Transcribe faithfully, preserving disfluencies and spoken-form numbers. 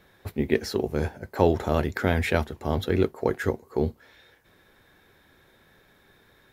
You get sort of a, a cold hardy crown shouter palm, so they look quite tropical.